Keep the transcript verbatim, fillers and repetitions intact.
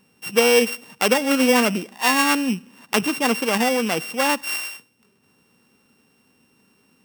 today. I don't really want to be on. I just want to sit at home in my sweats.